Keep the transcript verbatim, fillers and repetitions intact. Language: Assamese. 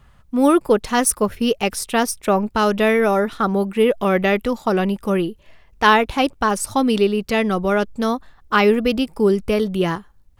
মোৰ কোঠাছ কফি এক্সট্ৰা ষ্ট্ৰং পাউদাৰ ৰ সামগ্ৰীৰ অৰ্ডাৰটো সলনি কৰি তাৰ ঠাইত পাঁচ শ মিলি লিটাৰ নৱৰত্ন আয়ুৰ্বেদিক কুল তেল দিয়া।